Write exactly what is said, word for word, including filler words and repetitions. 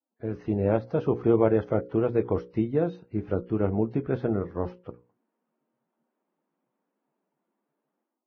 El cineasta sufrió varias fracturas de costillas y fracturas múltiples en el rostro.